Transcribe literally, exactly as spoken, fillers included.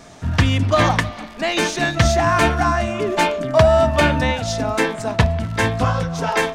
People, nation shall rise over nations. Culture.